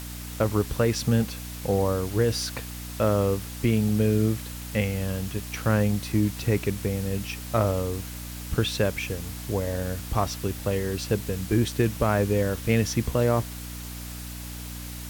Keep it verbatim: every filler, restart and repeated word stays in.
of replacement or risk of being moved and trying to take advantage of perception where possibly players have been boosted by their fantasy playoff